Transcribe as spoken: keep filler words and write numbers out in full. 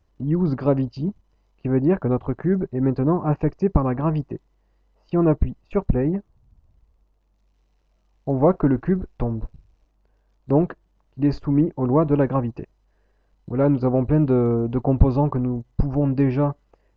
use gravity, qui veut dire que notre cube est maintenant affecté par la gravité. Si on appuie sur play, on voit que le cube tombe. Donc, il est soumis aux lois de la gravité. Voilà, nous avons plein de, de composants que nous pouvons déjà